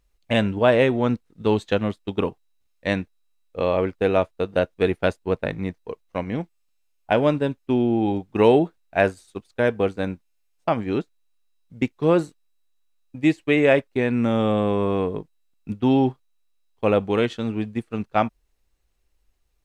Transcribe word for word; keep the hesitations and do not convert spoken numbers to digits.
and why I want those channels to grow. And uh, I will tell after that very fast what I need for, from you. I want them to grow as subscribers and some views, because this way I can uh, do collaborations with different companies